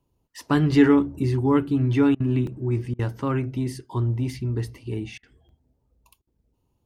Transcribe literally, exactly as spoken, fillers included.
Spanghero is working jointly with the authorities on this investigation.